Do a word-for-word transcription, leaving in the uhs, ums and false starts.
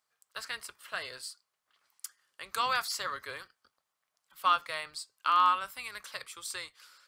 let's go into players. In goal we have Sirigu. Five games. Ah, uh, I think in the clips you'll see